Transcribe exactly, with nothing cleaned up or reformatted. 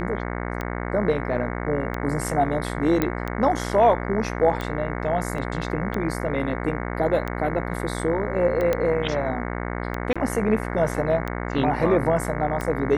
também, cara, com os ensinamentos dele, não só com o esporte, né? Então, assim, a gente tem muito isso também, né? Tem cada, cada professor é, é, é, tem uma significância, né? Sim, uma claro. relevância na nossa vida.